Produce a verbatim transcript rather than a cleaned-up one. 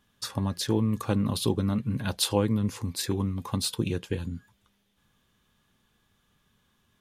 Formationen können aus sogenannten erzeugenden Funktionen konstruiert werden.